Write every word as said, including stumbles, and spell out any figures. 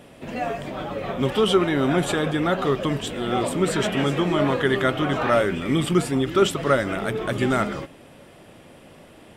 Но в то же время мы все одинаковы в том смысле, что мы думаем о карикатуре правильно. Ну, в смысле не в то, что правильно, а одинаково.